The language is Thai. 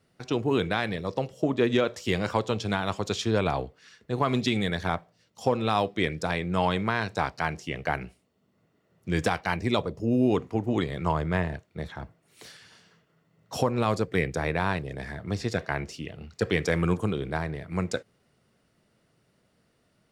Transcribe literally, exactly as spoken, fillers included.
จูงผู้อื่นได้เนี่ยเราต้องพูดเยอะๆเถียงกับเขาจนชนะแล้วเขาจะเชื่อเราในความเป็นจริงเนี่ยนะครับคนเราเปลี่ยนใจน้อยมากจากการเถียงกันหรือจากการที่เราไปพูดพูดพูดอย่างนี้น้อยมากนะครับคนเราจะเปลี่ยนใจได้เนี่ยนะฮะไม่ใช่จากการเถียงจะเปลี่ยนใจมนุษย์คนอื่นได้เนี่ยมันจะ